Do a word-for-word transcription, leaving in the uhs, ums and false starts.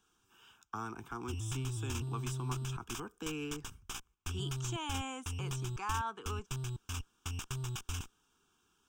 And I can't wait to see you soon. Love you so much. Happy birthday. Peaches, it's your girl, the O G.